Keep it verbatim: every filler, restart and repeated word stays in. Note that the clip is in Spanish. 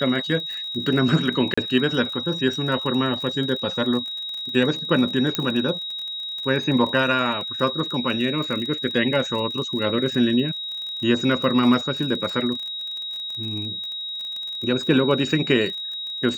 magia, y tú nada más le- con que esquives las cosas y es una forma fácil de pasarlo. Porque ya ves que cuando tienes humanidad, puedes invocar a, pues, a otros compañeros, amigos que tengas o otros jugadores en línea, y es una forma más fácil de pasarlo. Mm, Ya ves que luego dicen que, que